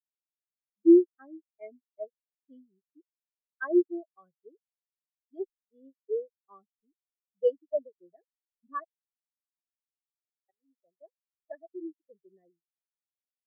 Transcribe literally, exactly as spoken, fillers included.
డిఐఎంఎస్సిఈసి, IORA, ఎస్ఈఏఆర్సి వేదికలు కూడా భారతీయ సహకరించుకుంటున్నాయి.